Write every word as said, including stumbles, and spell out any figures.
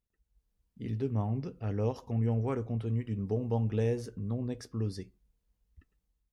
Il demande alors qu'on lui envoie le contenu d'une bombe anglaise non explosée.